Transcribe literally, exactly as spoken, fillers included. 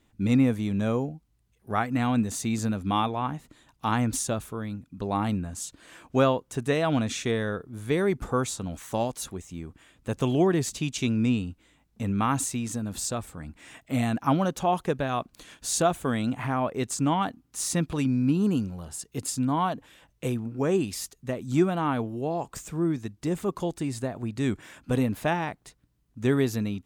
Many of you know, right now in this season of my life, I am suffering blindness. Well, today I want to share very personal thoughts with you that the Lord is teaching me in my season of suffering. And I want to talk about suffering, how it's not simply meaningless. It's not a waste that you and I walk through the difficulties that we do. But in fact, there is an